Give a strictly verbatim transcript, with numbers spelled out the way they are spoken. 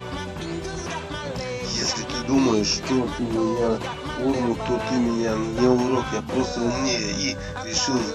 Если ты думаешь, что ты меня понял, то ты меня не урок, я просто умнее и решил